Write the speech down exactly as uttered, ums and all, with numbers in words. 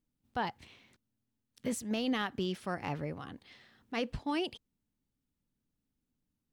But this may not be for everyone. My point